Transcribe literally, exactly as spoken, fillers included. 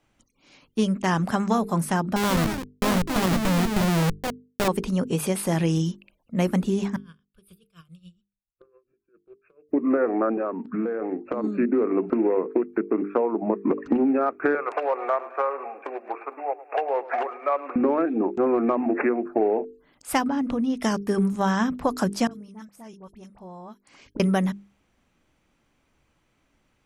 อิงตามคำเว้าของชาวบ้านต่อวิทยุเอเชียเสรีในวันที่ห้าพฤศจิกายนนี้พุดแรงนั้นยามแรง สามสี่ เดือนแล้วตัวพุดจะตึงเศร้าหมดละยุ่งยากแค่ละคนน้ำเศร้าจึงบ่สะดวกเพราะว่าคนน้ำน้อยเนาะแล้วน้ำบ่เพียงพอชาวบ้านผู้นี้กล่าวเติมว่าพวกเขาเจ้ามีน้ำใช้บ่เพียงพอเป็นปัญหา